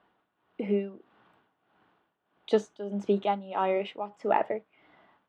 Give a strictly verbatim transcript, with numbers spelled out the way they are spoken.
who just doesn't speak any Irish whatsoever.